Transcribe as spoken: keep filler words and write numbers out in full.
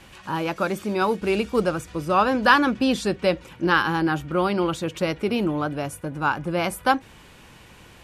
Ja koristim i ovu priliku da vas pozovem da nam pišete na naš broj nula šest četiri nula dva zero dva dva zero zero.